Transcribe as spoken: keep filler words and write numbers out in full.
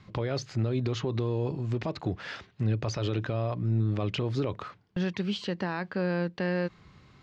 pojazd, no i doszło do wypadku. Pasażerka walczy o wzrok. Rzeczywiście tak. Te